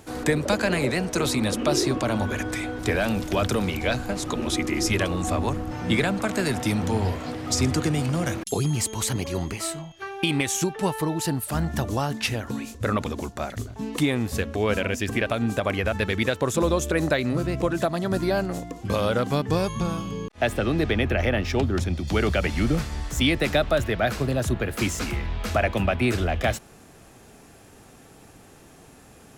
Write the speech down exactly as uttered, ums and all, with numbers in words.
Te empacan ahí dentro sin espacio para moverte. Te dan cuatro migajas como si te hicieran un favor. Y gran parte del tiempo siento que me ignoran. Hoy mi esposa me dio un beso y me supo a Frozen Fanta Wild Cherry. Pero no puedo culparla. ¿Quién se puede resistir a tanta variedad de bebidas por solo dos treinta y nueve por el tamaño mediano? Ba-da-ba-ba-ba. ¿Hasta dónde penetra Head and Shoulders en tu cuero cabelludo? Siete capas debajo de la superficie para combatir la caspa.